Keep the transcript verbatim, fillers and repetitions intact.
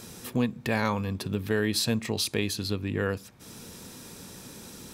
went down into the very central spaces of the earth.